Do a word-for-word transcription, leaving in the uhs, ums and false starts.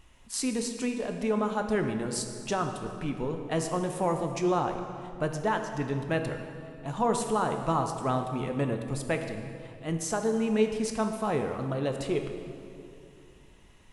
See, the street at the Omaha terminus jumped with people as on the fourth of July, but that didn't matter. A horsefly buzzed round me a minute prospecting, and suddenly made his campfire on my left hip.